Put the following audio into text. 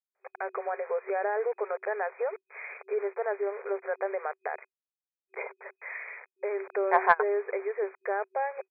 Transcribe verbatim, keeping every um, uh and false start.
a como a negociar algo con otra nación, y en esta nación los tratan de matar. Entonces Ajá. ellos escapan